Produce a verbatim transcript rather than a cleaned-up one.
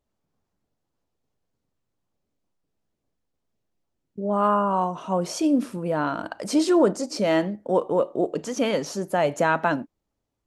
哇，好幸福呀！其实我之前，我我我我之前也是在家办公，